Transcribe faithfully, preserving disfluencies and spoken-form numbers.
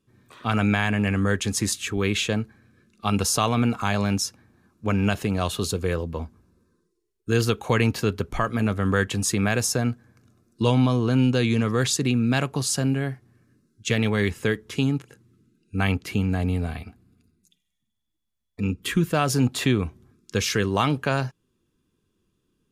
on a man in an emergency situation on the Solomon Islands when nothing else was available. This is according to the Department of Emergency Medicine, Loma Linda University Medical Center, January thirteenth, nineteen ninety-nine. In two thousand two, the Sri Lanka